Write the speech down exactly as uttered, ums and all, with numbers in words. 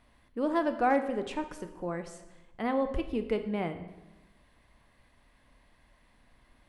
You will have a guard for the trucks, of course, and I will pick you good men.